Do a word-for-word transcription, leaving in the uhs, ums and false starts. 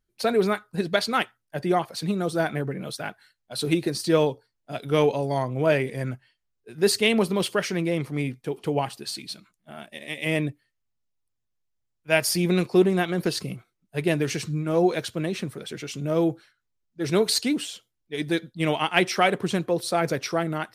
Sunday was not his best night at the office, and he knows that, and everybody knows that. Uh, so he can still uh, go a long way. And this game was the most frustrating game for me to, to watch this season. Uh, and that's even including that Memphis game. Again, there's just no explanation for this. There's just no, there's no excuse. The, you know, I, I try to present both sides. I try not